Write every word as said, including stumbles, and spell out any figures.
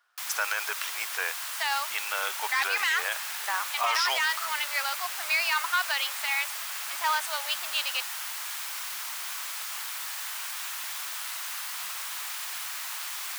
Astea neîndeplinite so, din copilărie da. ajung down to one of your local premier Yamaha boating centers and tell us what we can do to get